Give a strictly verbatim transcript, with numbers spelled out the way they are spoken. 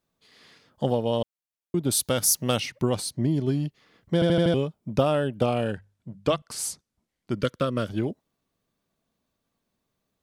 On va avoir de Super Smash Bros. Melee, mais Dire Dire Docks de Docteur Mario.